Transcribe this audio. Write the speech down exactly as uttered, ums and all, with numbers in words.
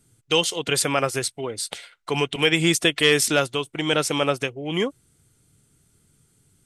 dos o tres semanas después. Como tú me dijiste que es las dos primeras semanas de junio.